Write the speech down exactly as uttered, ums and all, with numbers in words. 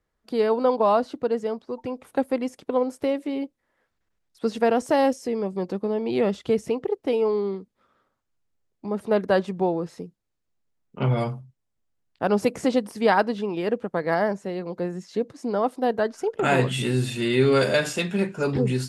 Que eu não goste, por exemplo, tem que ficar feliz que pelo menos teve, as pessoas tiveram acesso e movimento da economia. Eu acho que sempre tem um, uma finalidade boa, assim. Aham. A não ser que seja desviado dinheiro pra pagar, não sei, alguma coisa desse tipo, senão a finalidade sempre é Ah, boa. desvio. É, sempre reclamo disso